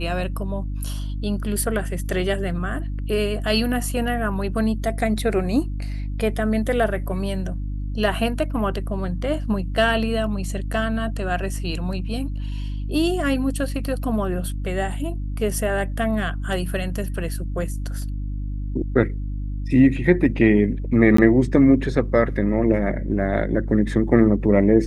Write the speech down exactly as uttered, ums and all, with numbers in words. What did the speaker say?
a ver como incluso las estrellas de mar. Eh, hay una ciénaga muy bonita acá en Choroní que también te la recomiendo. La gente, como te comenté, es muy cálida, muy cercana, te va a recibir muy bien. Y hay muchos sitios como de hospedaje que se adaptan a, a diferentes presupuestos. Súper. Sí, fíjate que me, me gusta mucho esa parte, ¿no? La, la, la conexión con la naturaleza.